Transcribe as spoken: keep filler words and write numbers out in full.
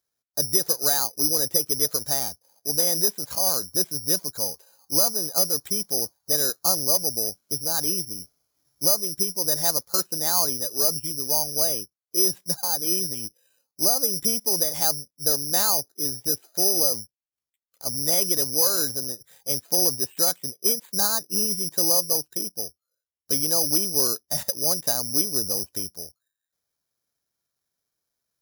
a different route. We want to take a different path. Well, man, this is hard. This is difficult. Loving other people that are unlovable is not easy. Loving people that have a personality that rubs you the wrong way is not easy. Loving people that have their mouth is just full of of negative words and and full of destruction. It's not easy to love those people. But you know, we were, at one time, we were those people.